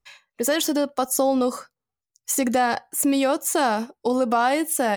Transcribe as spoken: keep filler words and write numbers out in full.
Представляешь, что этот подсолнух всегда смеется, улыбается